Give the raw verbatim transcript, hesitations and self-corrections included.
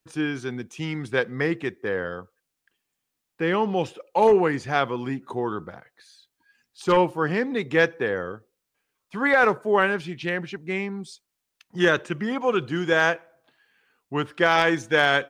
and the teams that make it there, they almost always have elite quarterbacks. So for him to get there, three out of four N F C Championship games, yeah, to be able to do that with guys that